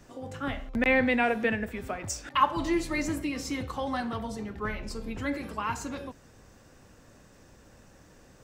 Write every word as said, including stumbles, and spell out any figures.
the whole time. May or may not have been in a few fights. Apple juice raises the acetylcholine levels in your brain, so if you drink a glass of it